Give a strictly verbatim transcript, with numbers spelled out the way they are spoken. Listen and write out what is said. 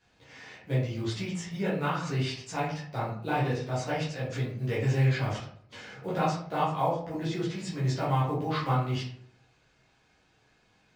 Wenn die Justiz hier Nachsicht zeigt, dann leidet das Rechtsempfinden der Gesellschaft. Und das darf auch Bundesjustizminister Marco Buschmann nicht